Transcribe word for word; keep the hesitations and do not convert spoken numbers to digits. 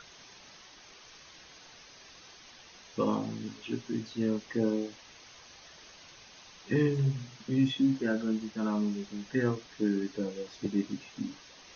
Bon, je peux dire que euh, je suis qui a grandi dans l'amour de son père, peut traverser des défis